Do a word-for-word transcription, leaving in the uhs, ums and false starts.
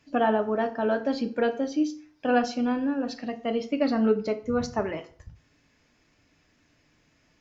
per a elaborar calotes i pròtesis relacionant-ne les característiques amb l'objectiu establert.